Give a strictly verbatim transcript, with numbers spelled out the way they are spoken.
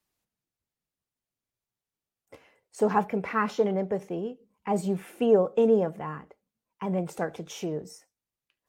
So have compassion and empathy as you feel any of that, and then start to choose.